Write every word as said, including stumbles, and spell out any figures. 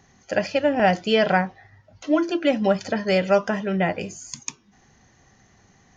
trajeron a la Tierra múltiples muestras de rocas lunares.